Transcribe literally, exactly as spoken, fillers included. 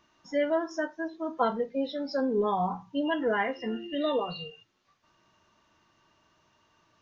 Several successful publications on law, human rights and philology.